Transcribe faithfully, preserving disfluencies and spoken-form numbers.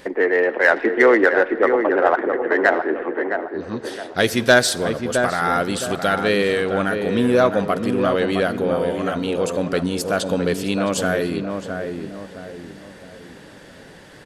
entre el Real Sitio y el Real Sitio y el de la gente que venga, que venga. Uh-huh. Hay citas, bueno, pues para disfrutar de buena comida o compartir una bebida con amigos, con peñistas, con vecinos, hay...